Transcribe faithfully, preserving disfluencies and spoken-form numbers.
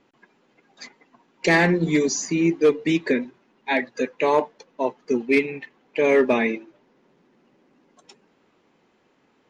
Can you see the beacon at the top of the wind turbine?